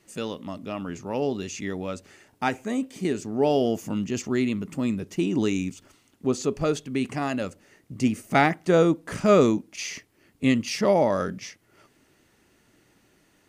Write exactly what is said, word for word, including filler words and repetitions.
Philip Montgomery's role this year was, I think his role, from just reading between the tea leaves, was supposed to be kind of de facto coach in charge